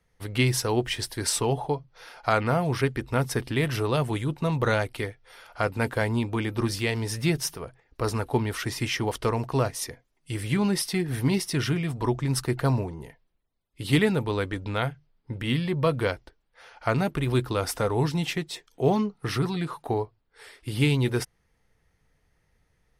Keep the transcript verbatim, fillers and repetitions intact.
В гей-сообществе Сохо она уже пятнадцать лет жила в уютном браке, однако они были друзьями с детства, познакомившись еще во втором классе, и в юности вместе жили в бруклинской коммуне. Елена была бедна, Билли богат. Она привыкла осторожничать, он жил легко. Ей недостаточно